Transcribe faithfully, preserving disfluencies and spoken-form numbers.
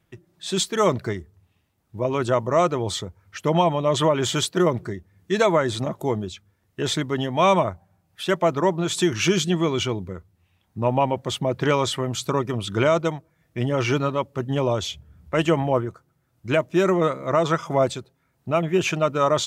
сестренкой». Володя обрадовался, что маму назвали сестренкой, и давай знакомить. Если бы не мама, все подробности их жизни выложил бы. Но мама посмотрела своим строгим взглядом и неожиданно поднялась. «Пойдем, Мовик, для первого раза хватит. Нам вещи надо расставить».